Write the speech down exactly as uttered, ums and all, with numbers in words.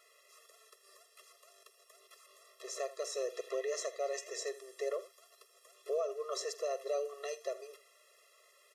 Te sacas, eh, te podría sacar este set entero, o algunos esta Dragon Knight también.